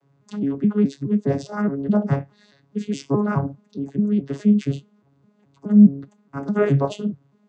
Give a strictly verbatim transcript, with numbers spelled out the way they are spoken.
You'll be greeted with their siren in the back. If you scroll down, you can read the features. And at the very bottom,